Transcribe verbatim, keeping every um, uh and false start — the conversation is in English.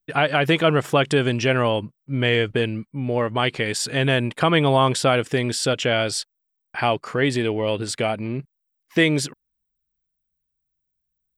I, I think unreflective in general may have been more of my case. And then coming alongside of things such as how crazy the world has gotten, things